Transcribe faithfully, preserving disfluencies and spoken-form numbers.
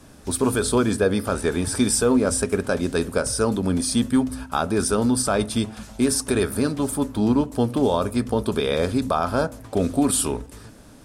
Os professores devem fazer a inscrição e a Secretaria da Educação do município a adesão no site escrevendofuturo ponto org ponto br barra concurso.